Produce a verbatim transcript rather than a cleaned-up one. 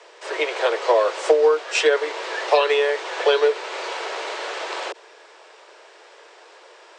for any kind of car. Ford, Chevy, Pontiac, Plymouth.